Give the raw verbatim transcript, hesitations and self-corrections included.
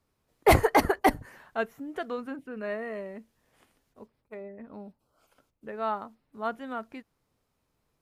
아, 진짜 논센스네. 오케이, 어. 내가 마지막 퀴즈